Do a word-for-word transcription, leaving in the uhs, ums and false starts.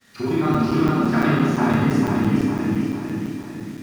Tori, Tori, Tori,